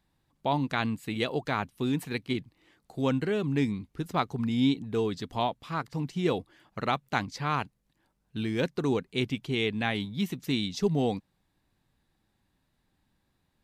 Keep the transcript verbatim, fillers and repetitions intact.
ป้องกันเสียโอกาสฟื้นเศรษฐกิจควรเริ่มหนึ่งพฤษภาคมนี้โดยเฉพาะภาคท่องเที่ยวรับต่างชาติเหลือตรวจ เอ ที เค ในยี่สิบสี่ชั่วโมง